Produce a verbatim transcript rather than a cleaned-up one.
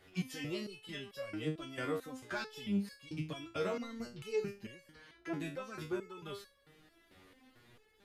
i cenieni kielczanie, pan Jarosław Kaczyński i pan Roman Giertych kandydować będą do